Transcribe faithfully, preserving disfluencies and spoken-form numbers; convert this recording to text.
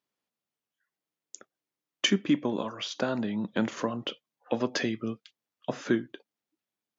Two people are standing in front of a table of food.